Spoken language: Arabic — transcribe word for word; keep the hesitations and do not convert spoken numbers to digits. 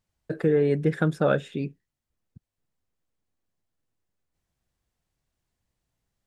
فاكر يدي خمسة وعشرين.